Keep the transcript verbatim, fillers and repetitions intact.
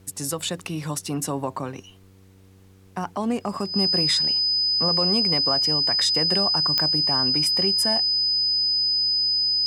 zo všetkých hostincov v okolí. A oni ochotne prišli, lebo nik neplatil tak štedro ako kapitán Bystrice